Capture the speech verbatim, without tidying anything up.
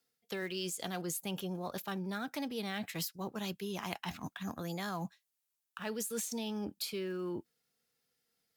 thirties. And I was thinking, well, if I'm not going to be an actress, what would I be? I, I don't, I don't really know. I was listening to